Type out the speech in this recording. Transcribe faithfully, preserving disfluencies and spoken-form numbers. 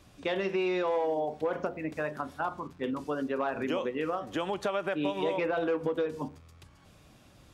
Kennedy o Puerta tienes que descansar porque no pueden llevar el ritmo yo, que llevan. Yo muchas veces y pongo... Y hay que darle un bote de...